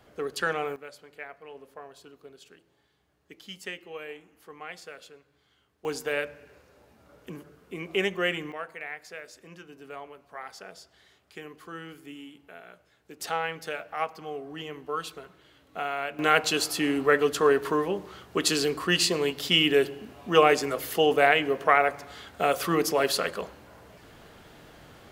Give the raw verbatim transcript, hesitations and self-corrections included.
the return on investment capital of the pharmaceutical industry. The key takeaway from my session was that in, in integrating market access into the development process can improve the, uh, the time to optimal reimbursement, uh, not just to regulatory approval, which is increasingly key to realizing the full value of a product uh, through its life cycle.